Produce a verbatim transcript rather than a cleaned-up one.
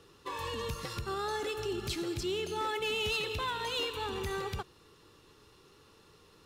আর কিছু জীবনে পাইব না।